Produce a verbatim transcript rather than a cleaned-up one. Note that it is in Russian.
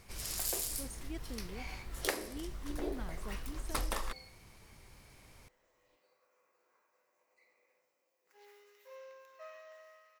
Святые, чьи имена записаны.